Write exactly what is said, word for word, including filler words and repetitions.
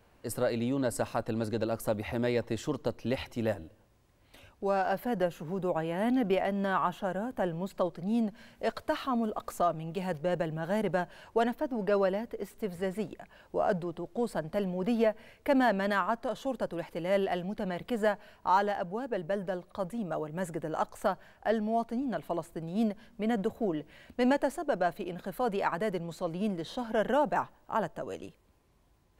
إسرائيليون ساحات المسجد الأقصى بحماية شرطة الاحتلال. وأفاد شهود عيان بأن عشرات المستوطنين اقتحموا الأقصى من جهة باب المغاربة ونفذوا جولات استفزازية وأدوا طقوسا تلمودية، كما منعت شرطة الاحتلال المتمركزة على أبواب البلدة القديمة والمسجد الأقصى المواطنين الفلسطينيين من الدخول، مما تسبب في انخفاض أعداد المصلين للشهر الرابع على التوالي.